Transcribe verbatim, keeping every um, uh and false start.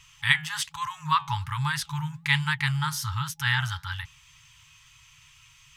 Adjust करूंक वा compromise करूंक केन्ना केन्ना सहज तयार जाताले.